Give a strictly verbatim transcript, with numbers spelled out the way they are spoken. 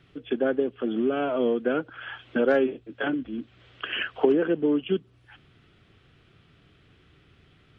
چې دا د فضل الله او د رای تاندي خو یې به وجود